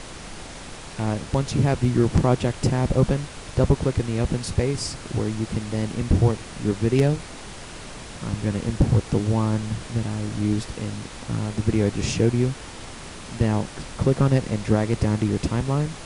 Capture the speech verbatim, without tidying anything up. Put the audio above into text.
Uh, once you have the, your project tab open, double click in the open space where you can then import your video. I'm going to import the one that I used in uh, the video I just showed you. Now click on it and drag it down to your timeline.